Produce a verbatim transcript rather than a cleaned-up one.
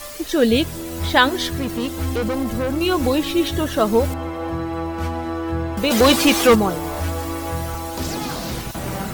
আঞ্চলিক, সাংস্কৃতিক এবং ধর্মীয় বৈশিষ্ট্য সহ বৈচিত্র্যময়।